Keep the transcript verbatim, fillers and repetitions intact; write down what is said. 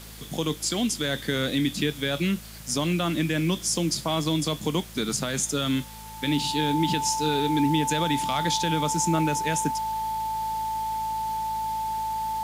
Produktionswerke imitiert werden, sondern in der Nutzungsphase unserer Produkte. Das heißt, ähm, wenn ich äh, mich jetzt, äh, wenn ich mir jetzt selber die Frage stelle, was ist denn dann das erste